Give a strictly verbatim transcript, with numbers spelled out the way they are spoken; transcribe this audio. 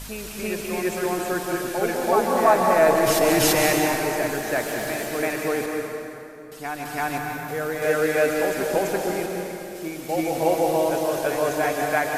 He is going to search this over my head and stand in this intersection. Mandatory county, county areas, coastal community, mobile homes, as well as manufacturing.